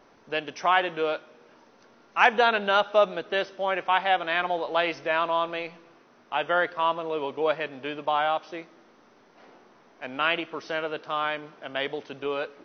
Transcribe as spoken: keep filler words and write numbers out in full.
than to try to do it. I've done enough of them at this point. If I have an animal that lays down on me, I very commonly will go ahead and do the biopsy. And ninety percent of the time, I'm able to do it